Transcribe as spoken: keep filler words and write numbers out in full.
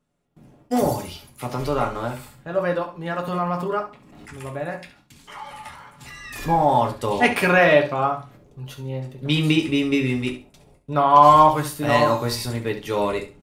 Muori. Fa tanto danno, eh. E lo vedo, mi ha rotto l'armatura. Non va bene. Morto. E crepa. Non c'è niente. Bimbi, bimbi, bimbi. No, questi no. Eh no, questi sono i peggiori.